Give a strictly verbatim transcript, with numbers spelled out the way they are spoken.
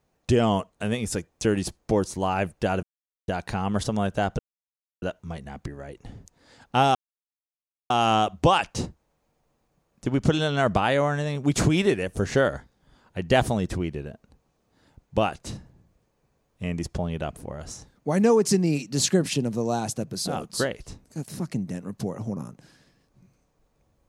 don't. I think it's like dirty sports live dot com or something like that, but that might not be right. Uh, uh, but did we put it in our bio or anything? We tweeted it for sure. I definitely tweeted it. But Andy's pulling it up for us. Well, I know it's in the description of the last episode. Oh, great. Got the fucking Dent Report. Hold on.